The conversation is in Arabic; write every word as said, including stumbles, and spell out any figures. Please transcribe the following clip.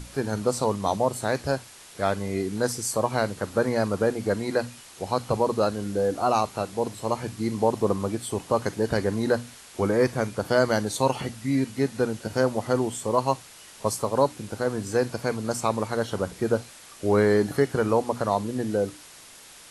في الهندسه والمعمار ساعتها، يعني الناس الصراحه يعني كانت بانيه مباني جميله. وحتى برضه يعني القلعه بتاعت برضه صلاح الدين برضه لما جيت صورتها كانت لقيتها جميله، ولقيتها انت فاهم يعني صرح كبير جدا انت فاهم وحلو الصراحه. فاستغربت انت فاهم ازاي انت فاهم الناس عملوا حاجه شبه كده. والفكره اللي هم كانوا عاملين